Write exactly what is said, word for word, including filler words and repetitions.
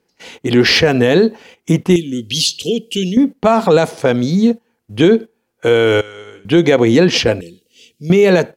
Et le Chanel était le bistrot tenu par la famille de, euh, de Gabrielle Chanel. Mais elle a